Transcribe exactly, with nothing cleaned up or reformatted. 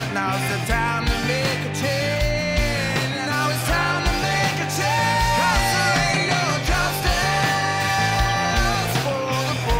Now's the time to make a change. Now it's time to make a change. 'Cause there ain't no justice for the poor.